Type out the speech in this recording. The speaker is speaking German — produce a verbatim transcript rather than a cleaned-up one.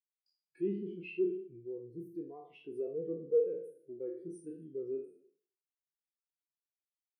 Griechische Schriften wurden systematisch gesammelt und übersetzt, wobei christliche übersetzt